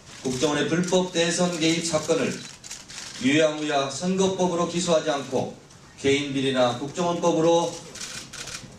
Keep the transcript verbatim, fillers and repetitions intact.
국정원의 불법 대선 개입 사건을 유야무야 선거법으로 기소하지 않고 개인비리나 국정원법으로